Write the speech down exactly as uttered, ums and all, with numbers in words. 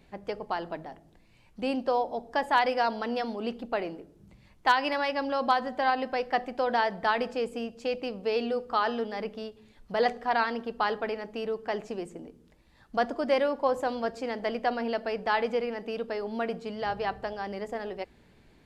హత్యకు పాల్పడ్డారు. దీంతో ఒక్కసారిగా మన్యం ఉలిక్కిపడింది. తాగిన మైకంలో బాధితురాలిపై కత్తితో దాడి చేసి చేతి వేళ్లు కాళ్ళు నరికి బలాత్కారానికి పాల్పడిన తీరు కలిచివేసింది. బతుకు తెరువు కోసం వచ్చిన దళిత మహిళపై దాడి జరిగిన తీరుపై ఉమ్మడి జిల్లా వ్యాప్తంగా నిరసనలు